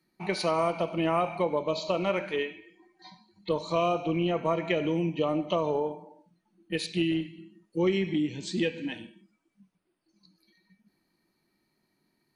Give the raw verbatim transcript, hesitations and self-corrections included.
के साथ अपने आप को वाबस्ता न रखे तो खा दुनिया भर के अलूम जानता हो, इसकी कोई भी हैसियत नहीं।